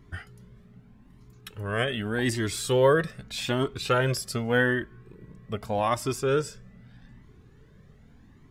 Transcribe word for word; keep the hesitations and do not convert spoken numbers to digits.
All right, you raise your sword. It sh shines to where the Colossus is.